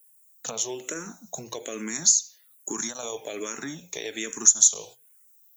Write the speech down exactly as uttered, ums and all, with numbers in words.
Resulta que un cop al mes corria la veu pel barri que hi havia processó.